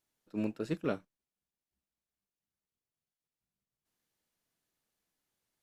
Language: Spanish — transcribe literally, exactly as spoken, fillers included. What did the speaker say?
tu motociclo?